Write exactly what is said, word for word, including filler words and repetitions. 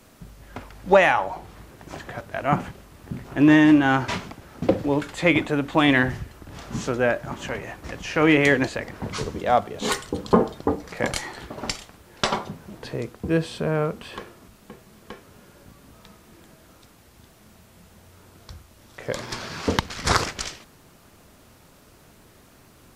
well. Let's cut that off. And then uh, we'll take it to the planer so that, I'll show you. I'll show you here in a second. It'll be obvious. Okay. I'll take this out. Okay.